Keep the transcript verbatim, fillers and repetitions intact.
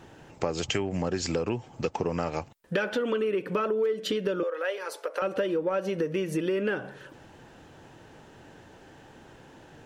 پازیټیو مریض لرو د کورونا غا. ډاکټر منیر اقبال ویل چې د لورلای هسپتال ته یوازې د دې ضلع نه